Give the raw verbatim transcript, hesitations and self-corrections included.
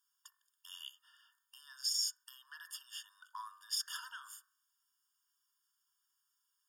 A is a meditation on this kind of